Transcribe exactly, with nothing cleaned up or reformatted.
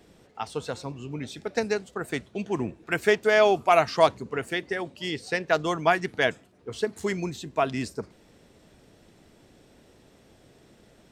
a Associação dos Municípios, atendendo os prefeitos, um por um. O prefeito é o para-choque, o prefeito é o que sente a dor mais de perto. Eu sempre fui municipalista.